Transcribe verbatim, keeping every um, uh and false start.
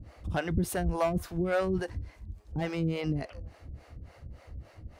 one hundred percent Lost World. I mean,